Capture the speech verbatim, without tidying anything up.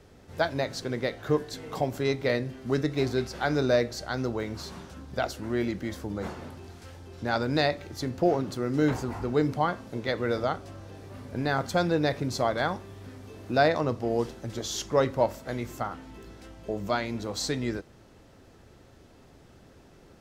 That neck's going to get cooked confit again with the gizzards and the legs and the wings. That's really beautiful meat. Now the neck, it's important to remove the, the windpipe and get rid of that. And now turn the neck inside out, lay it on a board and just scrape off any fat or veins or sinew that